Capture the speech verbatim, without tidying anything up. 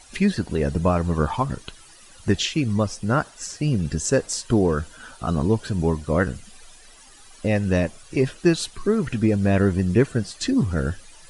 confusedly at the bottom of her heart that she must not seem to set store on the Luxembourg garden, and that if this proved to be a matter of indifference to her,